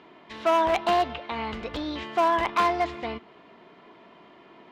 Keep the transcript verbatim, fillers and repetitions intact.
for egg and E for elephant.